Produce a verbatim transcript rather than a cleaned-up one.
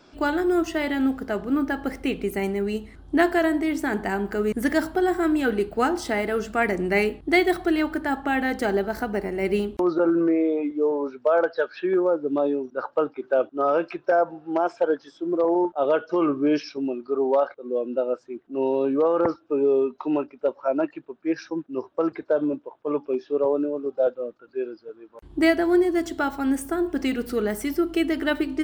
لیکوالانو او شاعرانو کتابونو ته پښتې ډیزاینوي. دا کار اندیش ځان ته هم کوي ځکه خپله هم یو لیکوال، شاعر او ژباړن دی. دی د خپل یو کتاب په اړه جالبه خبره لري. یو ځل مې یو ژباړه چاپ شوې وه زما یو د خپل کتاب، نو هغه کتاب ما سره چې څومره و هغه ټول ویش شو، ملګرو واخلو همدغسې. نو یوه ورځ په کومه کتابخانه کې په پیښ شوم، نو خپل کتاب مې په خپلو پیسو راونیولو. دا ډول ته ډېره جالبه. د یادونې ده چې په افغانستان په تېرو څو لسیزو کې د ګرافیک